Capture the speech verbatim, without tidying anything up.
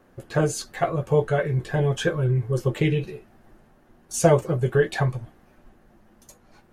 Tezcatlipoca in Tenochtitlan was located south of the Great Temple.